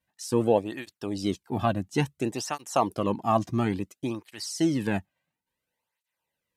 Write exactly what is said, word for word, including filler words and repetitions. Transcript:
så var vi ute och gick och hade ett jätteintressant samtal om allt möjligt, inklusive